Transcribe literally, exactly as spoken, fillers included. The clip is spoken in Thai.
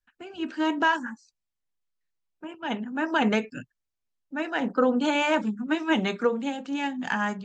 ไม่มีเพื่อนบ้างอะไม่เหมือนไม่เหมือนในไม่เหมือนกรุงเทพไม่เหมือนในกรุงเทพที่ยังอ่า